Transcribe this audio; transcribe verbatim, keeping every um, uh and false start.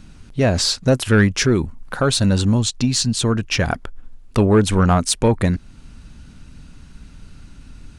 Yes, that's very true. Carson is a most decent sort of chap. The words were not spoken,